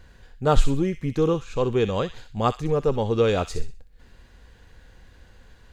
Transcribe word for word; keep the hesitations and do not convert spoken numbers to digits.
না, শুধুই পিতরঃ সর্বে নয়, মাতৃমাতা মহোদয় আছেন।